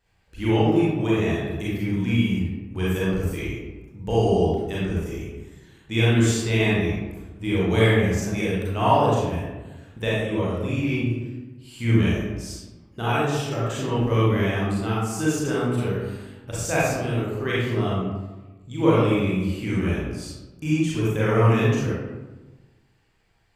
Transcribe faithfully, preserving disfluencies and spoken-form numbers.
You only win if you lead with empathy, bold empathy, the understanding, the awareness, and the acknowledgement that you are leading humans, not instructional programs, not systems or assessment or curriculum. You are leading humans, each with their own interest.